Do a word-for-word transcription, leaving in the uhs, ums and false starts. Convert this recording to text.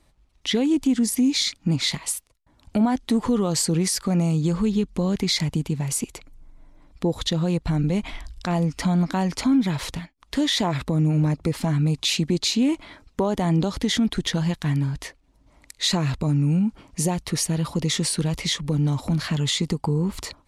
جای دیروزیش نشست. اومد دوک و راسوریس کنه. یهو یه باد شدیدی وزید. بخچه های پنبه قلتان قلتان رفتن. تا شهربانو اومد بفهمه چی به چیه، باد انداختشون تو چاه قنات. شهربانو زد تو سر خودش و صورتشو با ناخون خراشید و گفت